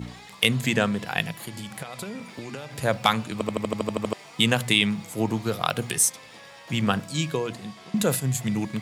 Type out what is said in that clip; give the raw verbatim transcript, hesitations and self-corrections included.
Entweder mit einer Kreditkarte oder per Banküberweisung, je nachdem, wo du gerade bist. Wie man eGold in unter fünf Minuten